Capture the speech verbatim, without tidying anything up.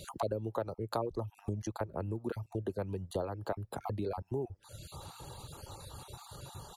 kepadamu karena Engkau telah menunjukkan anugerah-Mu dengan menjalankan keadilan-Mu.